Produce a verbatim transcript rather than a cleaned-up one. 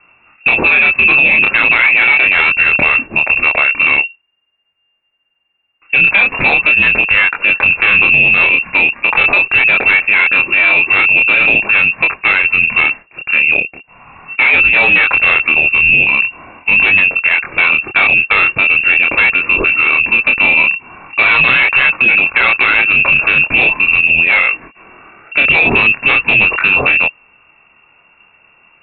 我发现自动往这边来压着压着管往这边来走。In April, the new gas concern the normal source of the associated with the outbreak of the ocean subsides and bursts to you. I the young exercises of the moon, when the new gas stands down first and the drain faces of the ground with the dawn. I am a gas little gas and concern forces in the earth. The ocean plus almost complete.